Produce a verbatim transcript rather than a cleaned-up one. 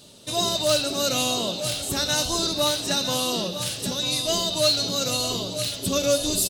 باب المراد سن قربان جمال توی باب المراد تو رو دوست